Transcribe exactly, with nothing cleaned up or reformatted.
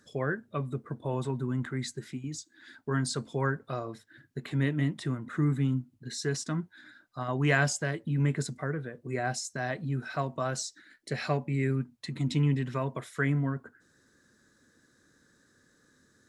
support of the proposal to increase the fees. We're in support of the commitment to improving the system. Uh, we ask that you make us a part of it. We ask that you help us to help you to continue to develop a framework